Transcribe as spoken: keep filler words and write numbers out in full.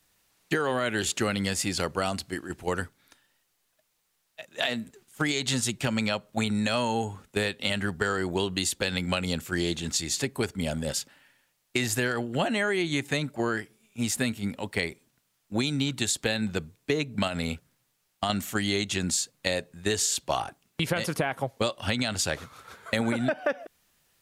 Daryl Ryder's joining us. He's our Browns beat reporter. And free agency coming up. We know that Andrew Berry will be spending money in free agency. Stick with me on this. Is there one area you think where he's thinking, okay, we need to spend the big money on free agents at this spot? Defensive and, tackle. Well, hang on a second. And we